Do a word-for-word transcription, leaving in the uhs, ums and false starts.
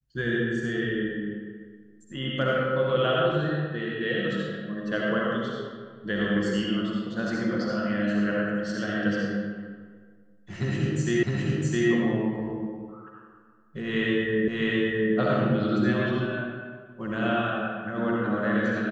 Se, se, y para cuando hablamos de, de, de él, o sea, como de echar cuentos de los vecinos y cosas así que pasaban, y a eso solía referirse la gente así. Sí, sí, como, como eh, eh, ah, bueno, nosotros teníamos una, una, una gobernadora del estado